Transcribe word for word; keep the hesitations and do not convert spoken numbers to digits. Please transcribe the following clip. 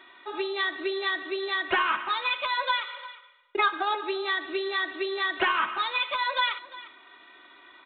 Vinha, vinha, vinha, tá. Olha que ela vai. Vinha, vinha, vinha, tá. Olha que ela vai.